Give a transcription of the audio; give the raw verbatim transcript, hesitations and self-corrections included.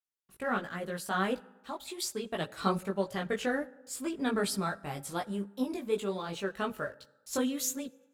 Laughter on either side helps you sleep at a comfortable temperature. Sleep Number smart beds let you individualize your comfort, so you sleep